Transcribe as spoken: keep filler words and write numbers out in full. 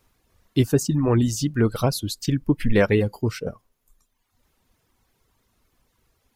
est facilement lisible grâce au style populaire et accrocheur.